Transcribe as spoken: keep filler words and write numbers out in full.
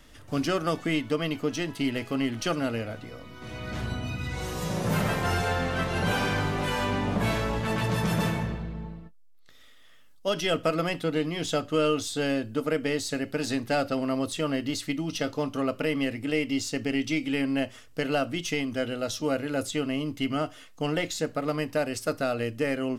Buongiorno, qui Domenico Gentile con il Giornale Radio. Oggi al Parlamento del New South Wales eh, dovrebbe essere presentata una mozione di sfiducia contro la Premier Gladys Berejiklian per la vicenda della sua relazione intima con l'ex parlamentare statale Daryl